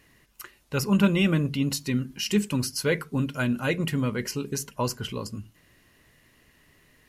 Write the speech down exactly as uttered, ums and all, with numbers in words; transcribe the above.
Das Unternehmen dient dem Stiftungszweck und ein Eigentümerwechsel ist ausgeschlossen.